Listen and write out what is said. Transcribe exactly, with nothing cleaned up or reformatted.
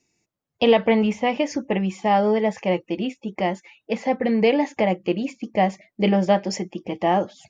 El aprendizaje supervisado de las características es aprender las características de los datos etiquetados.